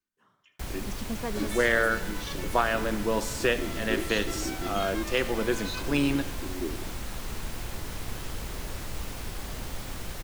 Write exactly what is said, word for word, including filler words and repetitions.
where the violin will sit, and if it's a table that isn't clean,